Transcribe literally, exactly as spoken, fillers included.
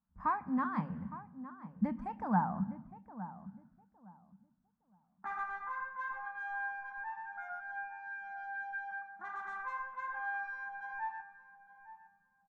Part nine. Part nine. The piccolo. The piccolo. The piccolo.